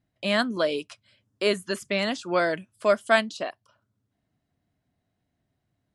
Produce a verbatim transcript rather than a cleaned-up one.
and lake is the Spanish word for friendship.